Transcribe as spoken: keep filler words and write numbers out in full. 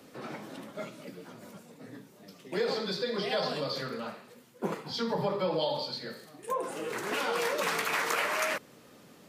We have some distinguished guests with us here tonight. Superfoot Bill Wallace is here.